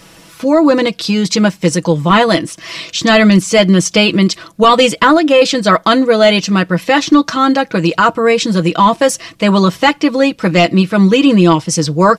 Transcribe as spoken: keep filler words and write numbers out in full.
Four women accused him of physical violence. Schneiderman said in a statement, "While these allegations are unrelated to my professional conduct or the operations of the office, they will effectively prevent me from leading the office's work